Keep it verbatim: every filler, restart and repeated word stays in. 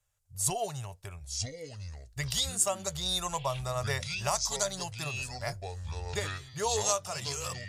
象に乗ってるんです。で銀さんが銀色のバンダナでラクダに乗ってるんですよね。で両側からゆっ